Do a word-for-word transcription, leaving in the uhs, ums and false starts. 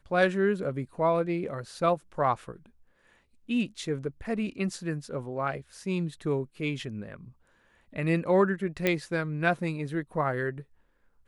pleasures of equality are self-proffered. Each of the petty incidents of life seems to occasion them, and in order to taste them nothing is required